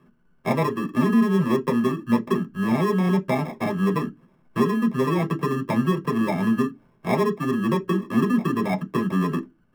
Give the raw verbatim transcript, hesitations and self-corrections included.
அவரது ஊடுருவும் ஓட்டங்கள் மற்றும் நியாயமான பாஸ் ஆகியவை ஒலிம்பிக் விளையாட்டுகளில் பங்கேற்கவுள்ள அணியில் அவருக்கு ஒரு இடத்தை உறுதி செய்வதாக தோன்றுள்ளது.